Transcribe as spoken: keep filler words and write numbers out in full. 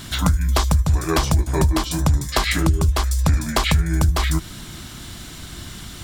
trees, my head's with others and learn to share. Daily change.